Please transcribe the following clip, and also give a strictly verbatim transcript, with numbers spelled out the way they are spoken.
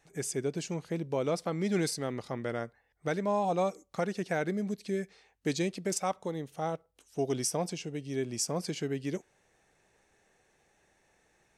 استعدادشون خیلی بالاست و میدونستیم هم میخوام برن. ولی ما حالا کاری که کردیم این بود که به جای اینکه بسحب کنیم فرد فوق لیسانسشو بگیره، لیسانسشو بگیره،